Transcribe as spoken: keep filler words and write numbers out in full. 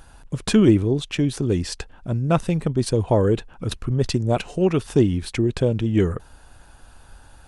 Of two evils, choose the least, and nothing can be so horrid as permitting that horde of thieves to return to Europe.